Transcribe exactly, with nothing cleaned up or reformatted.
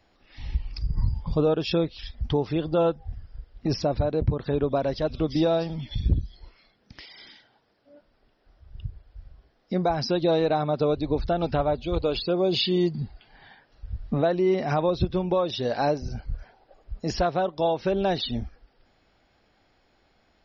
خدا رو شکر توفیق داد این سفر پرخیر و برکت رو بیایم. این بحثا که آقای رحمت آبادی گفتن رو توجه داشته باشید، ولی حواستون باشه از این سفر غافل نشیم.